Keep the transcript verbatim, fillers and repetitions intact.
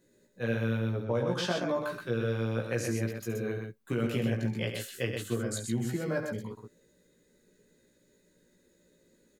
bajnokságnak, ezért külön kiemeltünk egy, egy Florence Pugh filmet, mikor